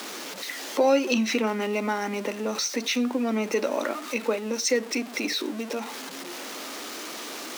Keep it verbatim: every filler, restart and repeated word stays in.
Poi infilò nelle mani dell'oste cinque monete d'oro, e quello si azzittì subito.